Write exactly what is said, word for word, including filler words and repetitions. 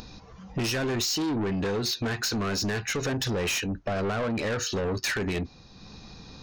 Jalousie windows maximize natural ventilation by allowing airflow through the